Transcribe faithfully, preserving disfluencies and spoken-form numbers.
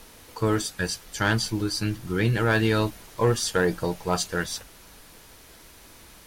Occurs as translucent green radial or spherical clusters.